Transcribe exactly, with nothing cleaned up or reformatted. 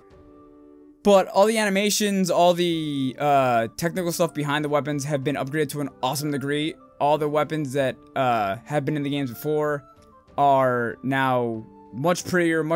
But all the animations, all the uh, technical stuff behind the weapons have been upgraded to an awesome degree. All the weapons that uh, have been in the games before are now much prettier, much